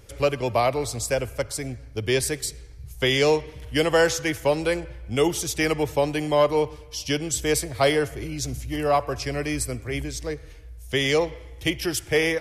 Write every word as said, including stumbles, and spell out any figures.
Political battles instead of fixing the basics fail. University funding, no sustainable funding model, students facing higher fees and fewer opportunities than previously fail. Teachers' pay